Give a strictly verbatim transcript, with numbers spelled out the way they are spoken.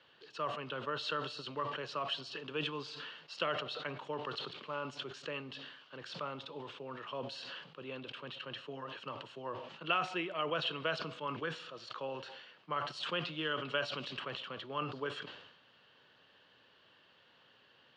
It's offering diverse services and workplace options to individuals, startups and corporates, with plans to extend and expand to over four hundred hubs by the end of twenty twenty-four, if not before. And lastly, our Western Investment Fund, W I F, as it's called, marked its twentieth year of investment in twenty twenty-one. The W I F